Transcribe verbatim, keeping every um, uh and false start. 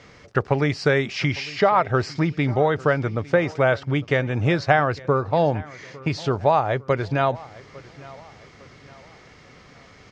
After police say she shot her sleeping boyfriend in the face last weekend in his Harrisburg home. He survived, but is now